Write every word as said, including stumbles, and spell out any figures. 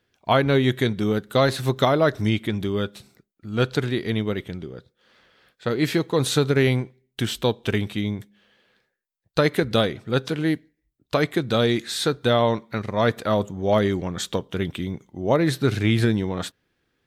I know you can do it. Guys, if a guy like me can do it, literally anybody can do it. So if you're considering to stop drinking, take a day. Literally take a day, sit down and write out why you want to stop drinking. What is the reason you want to stop?